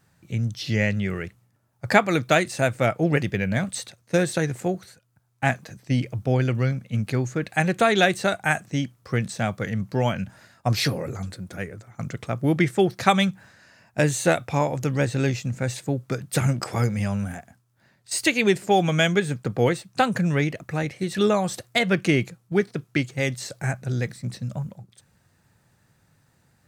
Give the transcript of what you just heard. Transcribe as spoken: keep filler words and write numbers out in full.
in January. A couple of dates have uh, already been announced. Thursday the fourth at the Boiler Room in Guildford, and a day later at the Prince Albert in Brighton. I'm sure a London date of the one hundred Club will be forthcoming as uh, part of the Resolution Festival, but don't quote me on that. Sticking with former members of The Boys, Duncan Reid played his last ever gig with the Big Heads at the Lexington on October.